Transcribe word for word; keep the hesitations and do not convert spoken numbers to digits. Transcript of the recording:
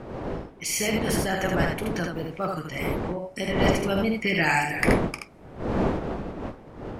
essendo stata battuta per poco tempo, è relativamente rara.